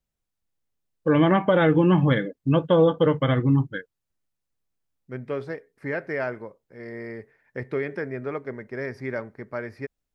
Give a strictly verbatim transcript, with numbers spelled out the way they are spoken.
Por lo menos para algunos juegos. No todos, pero para algunos juegos. Entonces, fíjate algo, eh, estoy entendiendo lo que me quieres decir, aunque pareciera